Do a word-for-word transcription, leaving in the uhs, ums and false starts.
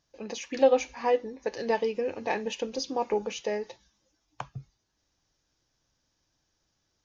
und das spielerische Verhalten wird in der Regel unter ein bestimmtes Motto gestellt.